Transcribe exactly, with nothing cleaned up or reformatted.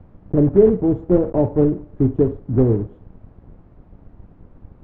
Campaign poster often features girls.